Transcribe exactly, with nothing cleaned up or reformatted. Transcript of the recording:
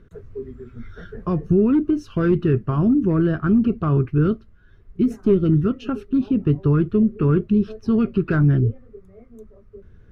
Obwohl bis heute Baumwolle angebaut wird, ist deren wirtschaftliche Bedeutung deutlich zurückgegangen.